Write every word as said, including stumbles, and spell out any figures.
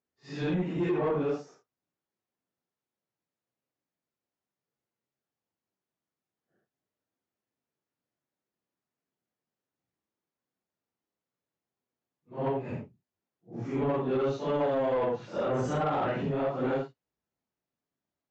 سيزونين كتير برضه يا اسطى. ممكن. وفي برضه يا اسطى، بس انا على كيمياء قناة